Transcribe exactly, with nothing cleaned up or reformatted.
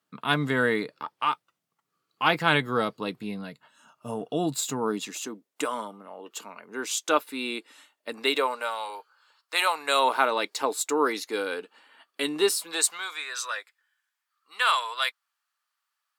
I'm very, I, I kind of grew up, like, being like, oh, old stories are so dumb and all the time. They're stuffy, and they don't know, they don't know how to, like, tell stories good. And this, this movie is like, no, like,